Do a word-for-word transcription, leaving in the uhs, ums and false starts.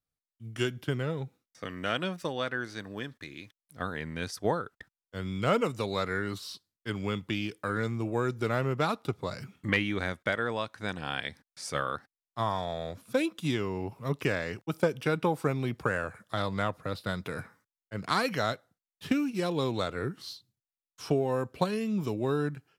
Good to know. So none of the letters in Wimpy are in this word. And none of the letters in Wimpy are in the word that I'm about to play. May you have better luck than I, sir. Oh, thank you. Okay, with that gentle, friendly prayer, I'll now press enter. And I got two yellow letters for playing the word